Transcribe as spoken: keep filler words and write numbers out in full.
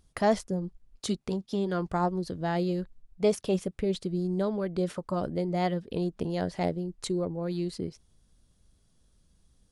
accustomed to thinking on problems of value, this case appears to be no more difficult than that of anything else having two or more uses.